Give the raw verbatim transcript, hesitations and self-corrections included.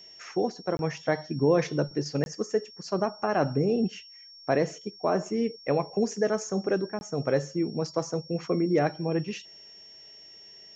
esforço para mostrar que gosta da pessoa, né? Se você, tipo, só dá parabéns, parece que quase é uma consideração por educação, parece uma situação com um familiar que mora distante.